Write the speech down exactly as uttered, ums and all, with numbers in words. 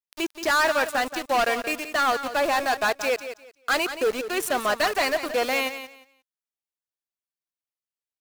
चार वर्सांची वॉरंटी दिता हांव तुका ह्या नगाचेर आनी तरीकय समाधान जायना तुगेलें.